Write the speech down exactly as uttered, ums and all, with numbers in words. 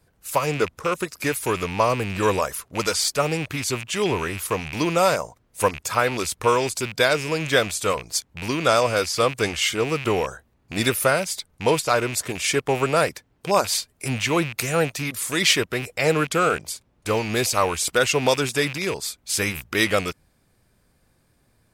Find the perfect gift for the mom in your life with a stunning piece of jewelry from Blue Nile. From timeless pearls to dazzling gemstones, Blue Nile has something she'll adore. Need it fast? Most items can ship overnight. Plus, enjoy guaranteed free shipping and returns. Don't miss our special Mother's Day deals. Save big on the